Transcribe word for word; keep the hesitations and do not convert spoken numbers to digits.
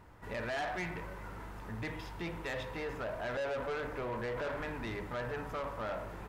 A rapid dipstick test is available to determine the presence of uh,